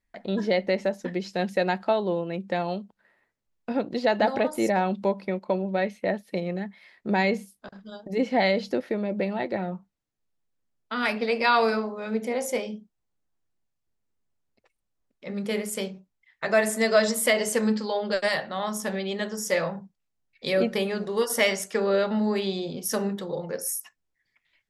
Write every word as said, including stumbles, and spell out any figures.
injeta essa substância na coluna. Então, já dá para Nossa. tirar um pouquinho como vai ser a cena, mas Aham. de resto o filme é bem legal. Ai, que legal, eu, eu me interessei. Eu me interessei. Agora, esse negócio de série ser muito longa, nossa, menina do céu. Eu E tenho duas séries que eu amo e são muito longas.